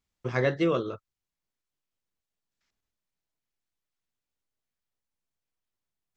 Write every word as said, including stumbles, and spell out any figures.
الحاجات دي ولا؟